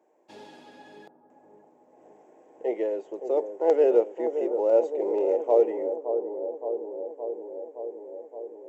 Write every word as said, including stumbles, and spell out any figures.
Hey guys, what's up? I've had a few people asking me, how do you